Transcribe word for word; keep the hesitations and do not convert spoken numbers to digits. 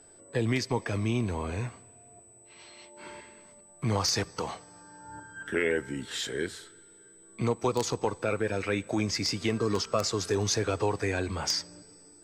El mismo camino, ¿eh? No acepto. ¿Qué dices? No puedo soportar ver al rey Quincy siguiendo los pasos de un segador de almas.